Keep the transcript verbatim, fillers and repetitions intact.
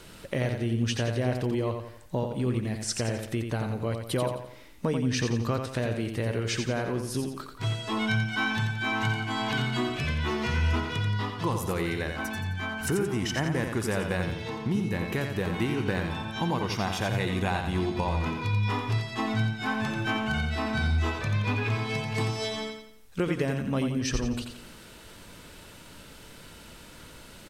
erdélyi mustárgyártója, a Jolimex Kft. Támogatja. Mai műsorunkat felvételről sugározzuk. Gazdaélet. Föld és ember közelben, minden kedden délben, a Marosvásárhelyi Rádióban. Röviden mai műsorunk